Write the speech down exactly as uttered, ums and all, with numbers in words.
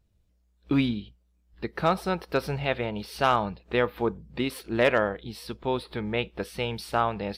의. The consonant doesn't have any sound, therefore this letter is supposed to make the same sound as